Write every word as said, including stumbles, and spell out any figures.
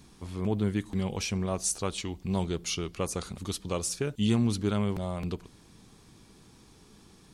W młodym wieku miał osiem lat, stracił nogę przy pracach w gospodarstwie i jemu zbieramy na do